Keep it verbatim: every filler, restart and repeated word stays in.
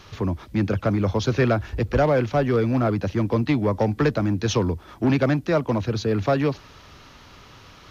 mientras Camilo José Cela esperaba el fallo en una habitación contigua, completamente solo. Únicamente al conocerse el fallo,